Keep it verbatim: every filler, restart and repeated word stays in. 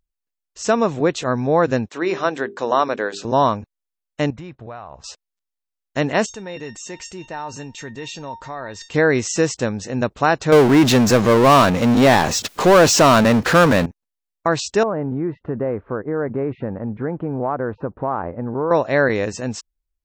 some of which are more than three hundred kilometers long, and deep wells. An estimated sixty thousand traditional Karas carry systems in the plateau regions of Iran in Yazd, Khorasan and Kerman are still in use today for irrigation and drinking water supply in rural areas and